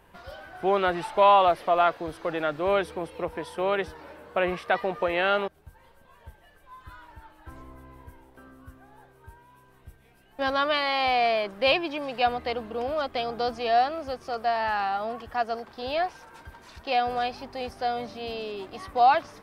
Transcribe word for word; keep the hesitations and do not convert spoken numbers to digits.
Vou nas escolas falar com os coordenadores, com os professores, para a gente estar acompanhando. Meu nome é David Miguel Monteiro Brum, eu tenho doze anos, eu sou da ONG Casa Luquinhas, que é uma instituição de esportes